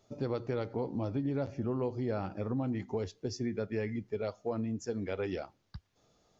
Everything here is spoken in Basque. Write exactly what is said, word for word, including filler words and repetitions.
Esate baterako, Madrilera filologia erromaniko espezialitatea egitera joan nintzen garaia.